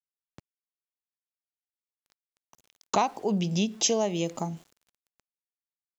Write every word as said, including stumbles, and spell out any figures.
как убедить человека